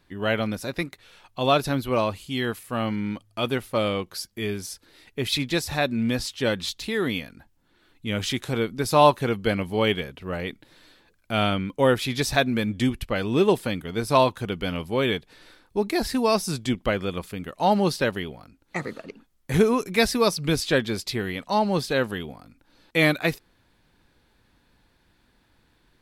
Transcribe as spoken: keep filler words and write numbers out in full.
you're right on this. I think a lot of times what I'll hear from other folks is if she just hadn't misjudged Tyrion, you know, she could have, this all could have been avoided, right? Um, or if she just hadn't been duped by Littlefinger, this all could have been avoided. Well, guess who else is duped by Littlefinger? Almost everyone. Everybody. Who? Guess who else misjudges Tyrion? Almost everyone. And I... Th-